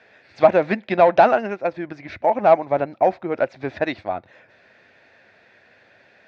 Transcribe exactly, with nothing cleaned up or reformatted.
Es war der Wind genau dann angesetzt, als wir über sie gesprochen haben und war dann aufgehört, als wir fertig waren.